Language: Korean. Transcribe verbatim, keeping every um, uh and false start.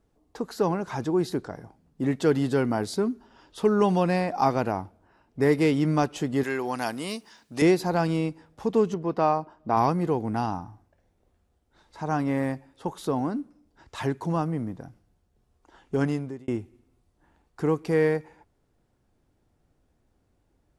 특성을 가지고 있을까요? 일 절, 이 절 말씀, 솔로몬의 아가라, 내게 입맞추기를 원하니 내 사랑이 포도주보다 나음이로구나. 사랑의 속성은 달콤함입니다. 연인들이 그렇게